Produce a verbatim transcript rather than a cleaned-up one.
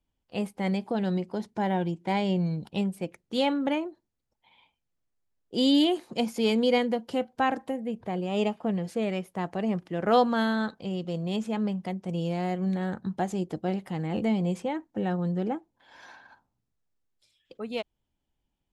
Están económicos para ahorita en, en septiembre. Y estoy mirando qué partes de Italia ir a conocer. Está, por ejemplo, Roma, eh, Venecia. Me encantaría ir a dar una, un paseíto por el canal de Venecia, por la góndola. Oye,